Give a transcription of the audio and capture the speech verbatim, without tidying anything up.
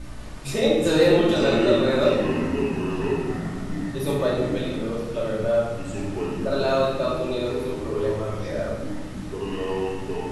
Sí, se ve muchos alrededor. Es un país muy peligroso, la verdad. Para el lado de Estados Unidos es un problema real.